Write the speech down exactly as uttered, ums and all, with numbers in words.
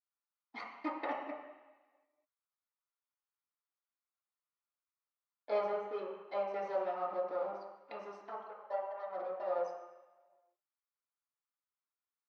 Ese sí, ese es el mejor de todos. Ese es absolutamente el mejor de todos.